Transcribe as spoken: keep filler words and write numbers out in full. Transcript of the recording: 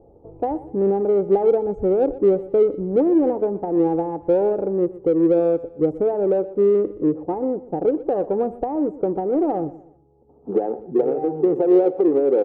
Mi nombre es Laura Meseguer y estoy muy bien acompañada por mis queridos Joseba Beloki y Juan Charrito. ¿Cómo estáis, compañeros? Ya, ya nos hay que saludar primero.